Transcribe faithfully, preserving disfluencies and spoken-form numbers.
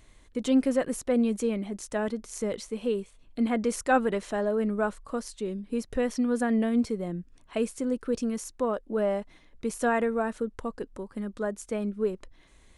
The drinkers at the Spaniards Inn had started to search the heath, and had discovered a fellow in rough costume, whose person was unknown to them, hastily quitting a spot where, beside a rifled pocket-book and a blood-stained whip,